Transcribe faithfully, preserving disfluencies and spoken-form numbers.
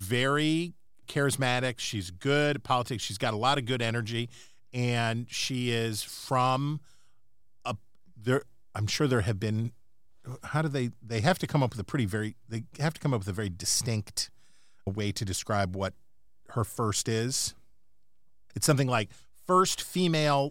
very charismatic. She's good at politics. She's got a lot of good energy, and she is from a there. I'm sure there have been. How do they? They have to come up with a pretty very. They have to come up with a very distinct way to describe what her first is. It's something like first female